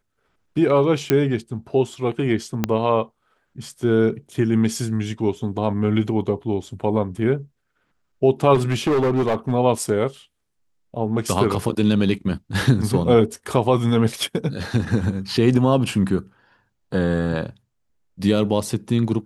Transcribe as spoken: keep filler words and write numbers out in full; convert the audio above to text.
Bir ara şeye geçtim. Post rock'a geçtim. Daha işte kelimesiz müzik olsun. Daha melodi odaklı olsun falan diye. O tarz bir şey olabilir aklına varsa eğer. Almak Daha isterim. kafa dinlemelik mi sonra? Evet. Kafa dinlemek. Şeydim abi çünkü. Ee, diğer bahsettiğin grup